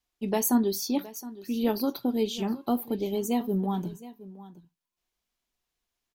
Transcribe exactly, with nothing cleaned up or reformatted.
Du bassin de Sirte, plusieurs autres régions offrent des réserves moindres.